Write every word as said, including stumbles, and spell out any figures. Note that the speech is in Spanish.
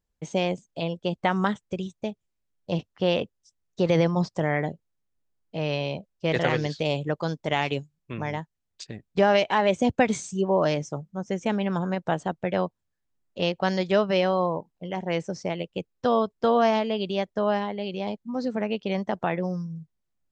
veces el que está más triste es que quiere demostrar eh, que Que está feliz. realmente es lo contrario, Ujú. ¿verdad? Sí. Yo a, ve- a veces percibo eso, no sé si a mí nomás me pasa, pero eh, cuando yo veo en las redes sociales que todo, todo es alegría, todo es alegría, es como si fuera que quieren tapar